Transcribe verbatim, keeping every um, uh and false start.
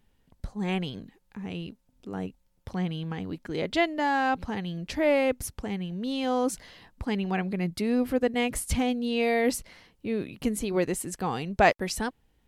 planning. I like planning my weekly agenda, planning trips, planning meals, planning what I'm going to do for the next ten years. You, you can see where this is going. But for some,